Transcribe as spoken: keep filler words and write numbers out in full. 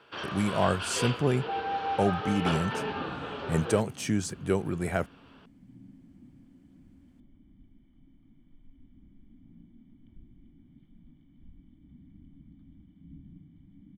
We are simply obedient and don't choose, don't really have